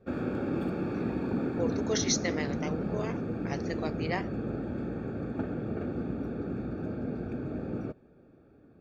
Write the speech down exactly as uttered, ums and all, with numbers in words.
Orduko sistema eta egungoa antzekoak dira.